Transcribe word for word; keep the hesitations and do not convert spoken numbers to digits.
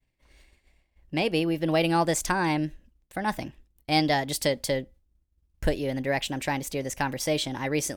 maybe we've been waiting all this time for nothing. And uh, just to, to put you in the direction I'm trying to steer this conversation, I recently